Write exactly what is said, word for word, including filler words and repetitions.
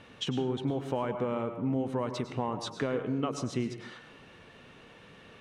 vegetables, more fibre, more variety of plants, go nuts and seeds.